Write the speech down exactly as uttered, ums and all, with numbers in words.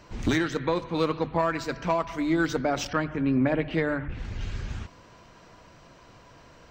Leaders of both political parties have talked for years about strengthening Medicare.